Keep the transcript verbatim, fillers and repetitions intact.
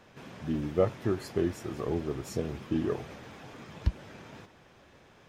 The vector spaces over the same field.